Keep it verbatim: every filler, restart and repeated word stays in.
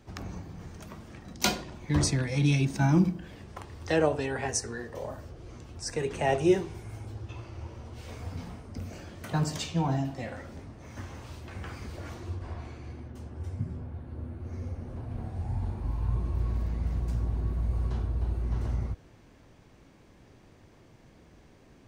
Here's your eighty-eight phone. That elevator has a rear door. Let's get a cab view. Down to Chiland there.